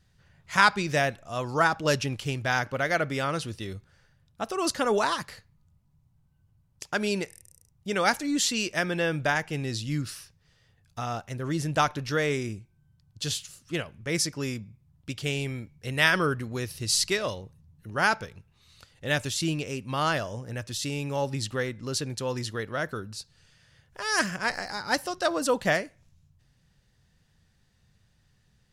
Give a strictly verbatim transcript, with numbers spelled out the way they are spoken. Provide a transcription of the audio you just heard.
happy that a rap legend came back, but I gotta be honest with you, I thought it was kind of whack. I mean, you know, after you see Eminem back in his youth, uh, and the reason Doctor Dre just, you know, basically became enamored with his skill in rapping, and after seeing Eight Mile, and after seeing all these great, listening to all these great records, ah, I, I, I thought that was okay.